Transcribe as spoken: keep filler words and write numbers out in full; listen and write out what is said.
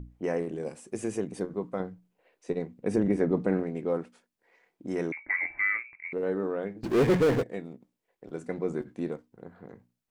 y ahí le das. Ese es el que se ocupa, sí, es el que se ocupa en el minigolf. Y el driver range en, en los campos de tiro. Ajá.